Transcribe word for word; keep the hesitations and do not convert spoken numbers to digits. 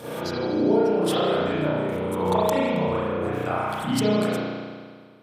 우월적으로 잘 안 된다고 해요. 껍데기 먹어야 된다. 이 점을